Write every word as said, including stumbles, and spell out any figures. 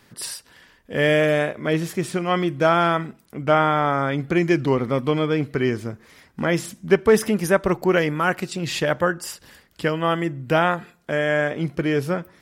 É, mas esqueci o nome da, da empreendedora, da dona da empresa. Mas depois, quem quiser, procura aí Marketing Shepherds, que é o nome da é, empresa.